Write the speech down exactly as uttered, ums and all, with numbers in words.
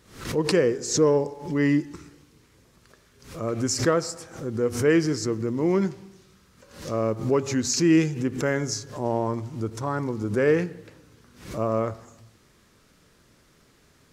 Okay, so we uh, discussed the phases of the moon. Uh, what you see depends on the time of the day. Uh,